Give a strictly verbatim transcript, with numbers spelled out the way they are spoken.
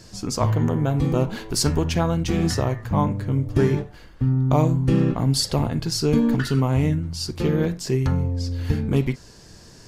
Since I can remember the simple challenges I can't complete. Oh, I'm starting to succumb to my insecurities. Maybe